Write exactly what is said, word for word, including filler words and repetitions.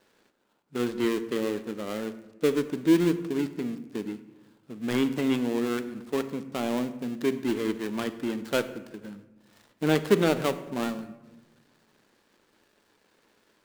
those dear affairs of ours, so that the duty of policing the city, of maintaining order, enforcing silence, and good behavior might be entrusted to them. And I could not help smiling.